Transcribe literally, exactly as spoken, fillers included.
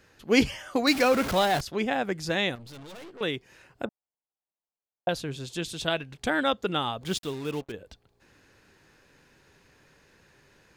We we go to class. We have exams. And lately, professors has just decided to turn up the knob just a little bit.